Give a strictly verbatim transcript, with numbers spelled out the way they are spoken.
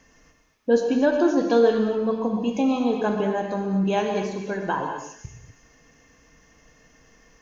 Los pilotos de todo el mundo compiten en el Campeonato Mundial de Superbikes.